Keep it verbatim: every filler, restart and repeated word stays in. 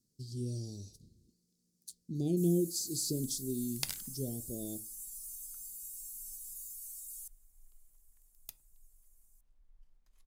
Yeah. My notes essentially drop off.